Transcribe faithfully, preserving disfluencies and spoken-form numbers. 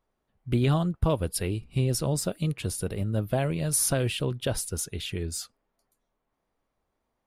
Beyond poverty, he is also interested in the various social justice issues.